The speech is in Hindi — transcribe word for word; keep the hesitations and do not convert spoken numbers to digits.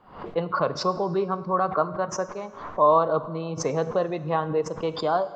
इन खर्चों को भी हम थोड़ा कम कर सकें और अपनी सेहत पर भी ध्यान दे सकें। क्या